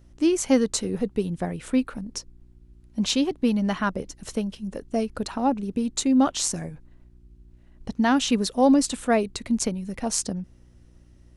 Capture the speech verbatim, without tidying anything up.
These hitherto had been very frequent, and she had been in the habit of thinking that they could hardly be too much so. But now she was almost afraid to continue the custom.